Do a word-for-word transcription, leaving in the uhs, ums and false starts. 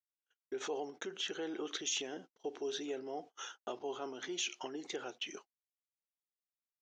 Le Forum culturel autrichien propose également un programme riche en littérature.